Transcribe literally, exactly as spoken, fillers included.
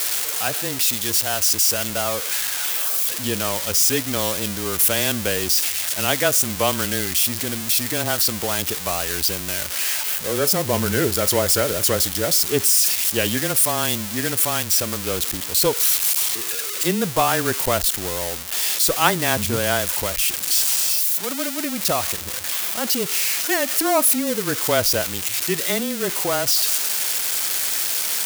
I think she just has to send out, you know, a signal into her fan base. And I got some bummer news. She's gonna she's gonna have some blanket buyers in there. Oh, that's not bummer news. That's why I said it. That's why I suggested. It's yeah. You're gonna find you're gonna find some of those people. So in the buy request world, so I naturally mm-hmm. I have questions. What what what are we talking here? Why don't you yeah, throw a few of the requests at me? Did any request